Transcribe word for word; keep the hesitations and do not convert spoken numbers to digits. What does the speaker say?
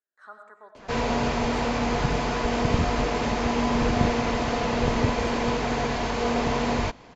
Comfortable temperature.